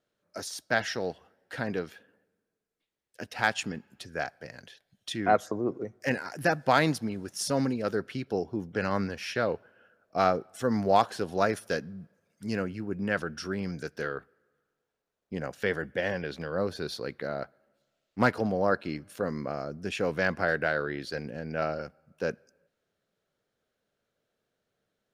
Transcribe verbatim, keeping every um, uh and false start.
a special kind of attachment to that band. To absolutely, and that binds me with so many other people who've been on this show, uh, from walks of life that, you know, you would never dream that their, you know, favorite band is Neurosis. Like uh, Michael Malarkey from uh, the show Vampire Diaries, and and uh, that